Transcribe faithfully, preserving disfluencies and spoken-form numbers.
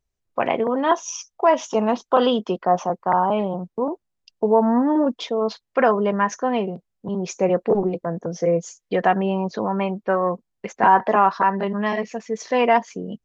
Por algunas cuestiones políticas acá en Perú, hubo muchos problemas con el Ministerio Público. Entonces, yo también en su momento estaba trabajando en una de esas esferas y